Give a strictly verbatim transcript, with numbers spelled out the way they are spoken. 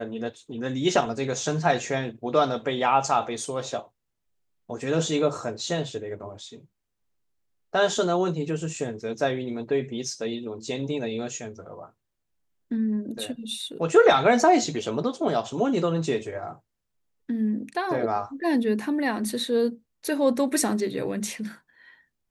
你的你的理想的这个生态圈不断的被压榨、被缩小，我觉得是一个很现实的一个东西。但是呢，问题就是选择在于你们对彼此的一种坚定的一个选择吧。嗯，确实，我觉得两个人在一起比什么都重要，什么问题都能解决啊。嗯，但我感觉他们俩其实最后都不想解决问题了。